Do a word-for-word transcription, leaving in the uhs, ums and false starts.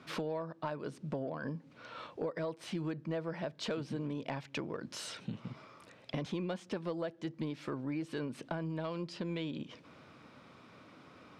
before I was born, or else he would never have chosen me afterwards. And he must have elected me for reasons unknown to me.